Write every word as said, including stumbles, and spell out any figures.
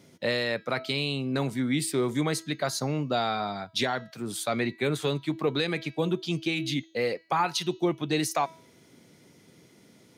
É, para quem não viu isso, eu vi uma explicação da, de árbitros americanos falando que o problema é que quando o Kincaid, é, parte do corpo dele está